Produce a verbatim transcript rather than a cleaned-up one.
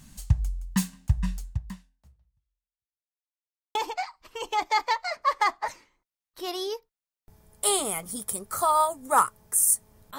Kitty? And he can call rocks.